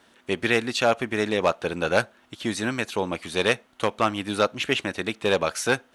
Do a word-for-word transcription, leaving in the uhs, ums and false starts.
ve bir elli çarpı bir elli ebatlarında da iki yüz yirmi metre olmak üzere toplam yedi yüz altmış beş metrelik dere baksı